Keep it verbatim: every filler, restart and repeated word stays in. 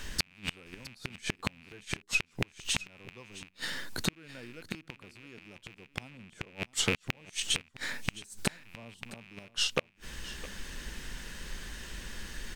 w zbliżającym się Kongresie Przeszłości Narodowej, który najlepiej pokazuje, dlaczego pamięć o przeszłości jest tak ważna dla kształtu.